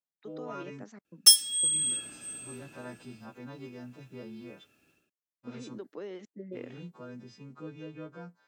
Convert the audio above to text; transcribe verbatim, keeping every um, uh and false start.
Tú todavía estás aquí. Días. Voy a estar aquí, apenas llegué antes de ayer. Por Ay, eso, no puede ser. cuarenta y cinco días yo acá.